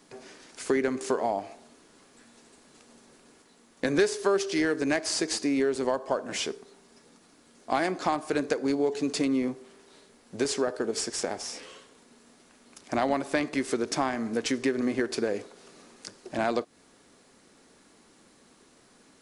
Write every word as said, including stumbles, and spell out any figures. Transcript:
freedom for all. In this first year of the next sixty years of our partnership, I am confident that we will continue this record of success. And I want to thank you for the time that you've given me here today. And I look